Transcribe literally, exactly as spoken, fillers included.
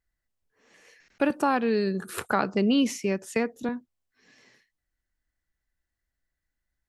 para estar eh, focada nisso e etcétera.